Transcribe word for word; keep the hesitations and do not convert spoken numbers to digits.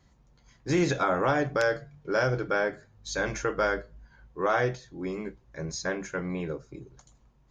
These are right back, left back, centre back, right wing and central midfield.